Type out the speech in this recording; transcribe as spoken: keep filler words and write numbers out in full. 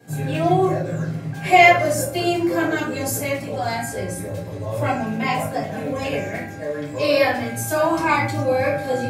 You have a steam come out of your safety glasses from a mask that you wear, and it's so hard to wear because you